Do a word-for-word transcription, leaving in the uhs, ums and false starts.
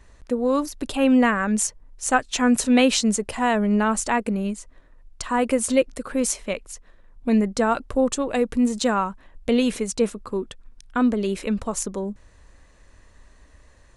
The wolves became lambs. Such transformations occur in last agonies. Tigers lick the crucifix. When the dark portal opens ajar, belief is difficult, unbelief impossible.